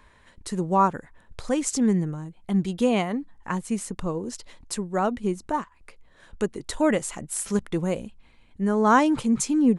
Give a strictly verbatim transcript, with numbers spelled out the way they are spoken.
to the water, placed him in the mud, and began, as he supposed, to rub his back. But the tortoise had slipped away, and the lion continued